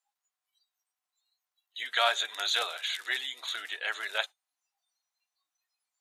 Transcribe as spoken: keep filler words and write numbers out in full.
You guys at Mozilla should really include every letter